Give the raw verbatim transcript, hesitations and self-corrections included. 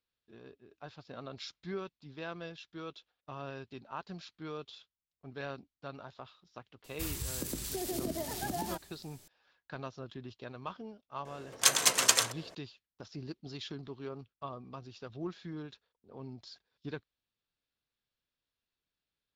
äh, einfach den anderen spürt, die Wärme spürt, äh, den Atem spürt. Und wer dann einfach sagt, okay, äh, ich will küssen, kann das natürlich gerne machen, aber letztendlich ist es wichtig, dass die Lippen sich schön berühren, äh, man sich da wohlfühlt und jeder